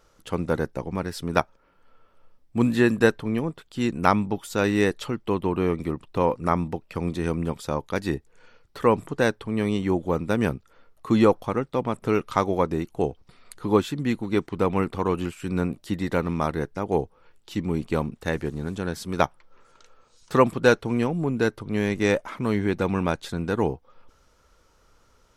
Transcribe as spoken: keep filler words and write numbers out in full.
전달했다고 말했습니다. 문재인 대통령은 특히 남북 사이의 철도 도로 연결부터 남북 경제협력 사업까지 트럼프 대통령이 요구한다면 그 역할을 떠맡을 각오가 돼 있고 그것이 미국의 부담을 덜어줄 수 있는 길이라는 말을 했다고 김의겸 대변인은 전했습니다. 트럼프 대통령은 문 대통령에게 하노이 회담을 마치는 대로